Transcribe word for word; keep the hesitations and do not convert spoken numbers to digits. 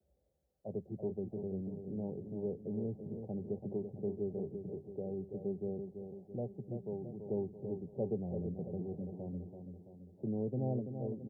other people visiting. You know, if you were in English, it was kind of difficult to visit, or it was a bit scary to visit. Lots of people would go to visit Southern Ireland, but they wouldn't come to Northern Ireland. So